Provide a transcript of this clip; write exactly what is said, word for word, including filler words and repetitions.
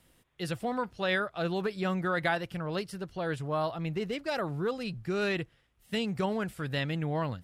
is a former player, a little bit younger, a guy that can relate to the players well. I mean, they, they've got a really good thing going for them in New Orleans.